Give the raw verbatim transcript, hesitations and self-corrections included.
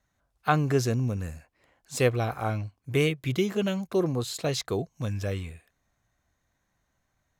आं गोजोन मोनो जेब्ला आं बे बिदैगोनां तरमुज स्लाइसखौ मोनजायो।